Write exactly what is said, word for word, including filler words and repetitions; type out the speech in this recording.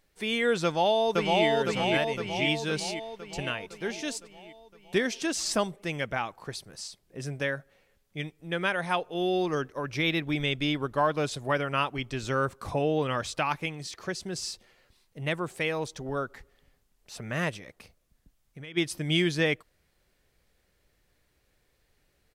fears of all the years met in Jesus tonight. There's just there's just something about Christmas, isn't there? You, no matter how old or, or jaded we may be, regardless of whether or not we deserve coal in our stockings, Christmas, it never fails to work some magic. Maybe it's the music.